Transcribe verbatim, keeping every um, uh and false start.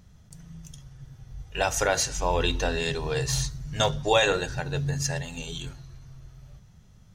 La frase favorita de Eru es "no puedo dejar de pensar en ello".